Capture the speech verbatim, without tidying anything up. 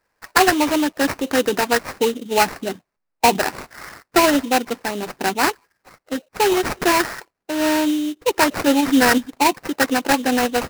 ale możemy też tutaj dodawać swój własny obraz. To jest bardzo fajna sprawa. Co jeszcze? Tutaj są różne opcje, tak naprawdę najważniejsze